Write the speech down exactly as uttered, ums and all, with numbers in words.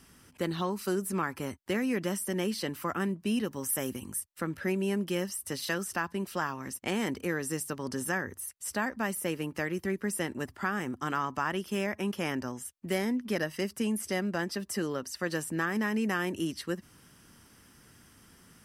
Then Whole Foods Market. They're your destination for unbeatable savings. From premium gifts to show-stopping flowers and irresistible desserts. Start by saving thirty-three percent with Prime on all body care and candles. Then get a fifteen-stem bunch of tulips for just nine ninety-nine each with